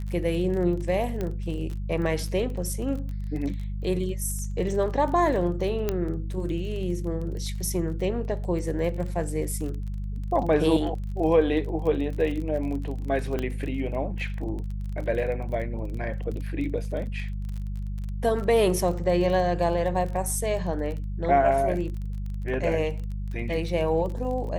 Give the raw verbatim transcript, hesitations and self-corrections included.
Porque daí no inverno, que é mais tempo, assim, uhum. eles, eles não trabalham, não tem turismo, tipo assim, não tem muita coisa, né, pra fazer, assim. Não, mas o, o, rolê, o rolê daí não é muito mais rolê frio, não? Tipo, a galera não vai no, na época do frio bastante? Também, só que daí ela, a galera vai pra Serra, né? Não ah, pra Floripa. Verdade. É, daí já é outro,